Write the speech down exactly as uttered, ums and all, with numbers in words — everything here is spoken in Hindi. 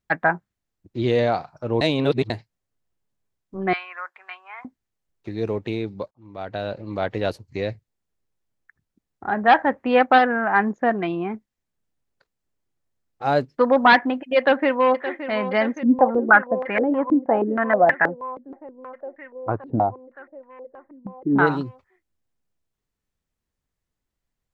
आटा। ये रोटी नहीं रोटी है। नहीं, रोटी नहीं है। क्योंकि रोटी ब- बाटा बाटी जा सकती है। आ, जा सकती है पर आंसर नहीं है। आज तो वो बांटने के लिए तो फिर वो तो फिर वो तो जेंट्स फिर भी वो सब लोग तो फिर बांट वो सकते हैं तो ना, फिर ये सिर्फ वो तो फिर सहेलियों ने वो तो बांटा। फिर वो तो फिर वो तो फिर वो अच्छा तो फिर वो तो फिर वो ये हाँ।